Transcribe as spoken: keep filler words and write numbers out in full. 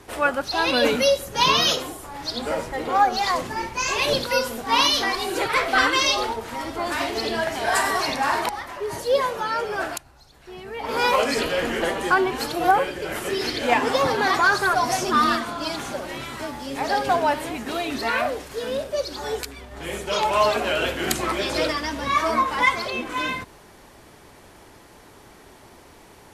For the family. Free space! Oh yeah. Free space! You see how long the parrot has on its tail? Yeah. Look at my boss on the side. I don't know what he's doing there. Don't fall in there. That goose is good.